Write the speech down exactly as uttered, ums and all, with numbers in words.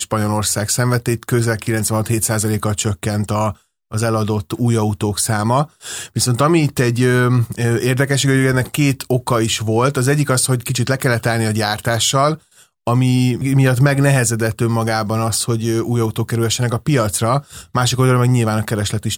Spanyolország szenvedett, közel kilencvenhat százalékkal csökkent a, az eladott új autók száma. Viszont ami itt egy ö, ö, érdekesség, hogy ennek két oka is volt. Az egyik az, hogy kicsit le kellett állni a gyártással, ami miatt megnehezedett önmagában az, hogy új autók kerülhessenek a piacra. Másik oldalon meg nyilván a kereslet is